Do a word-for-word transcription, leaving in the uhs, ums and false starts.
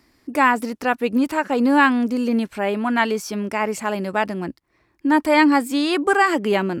गाज्रि ट्राफिकनि थाखायनो आं दिल्लीनिफ्राय मनालीसिम गारि सालायनो बादोंमोन, नाथाय आंहा जेबो राहा गैयामोन।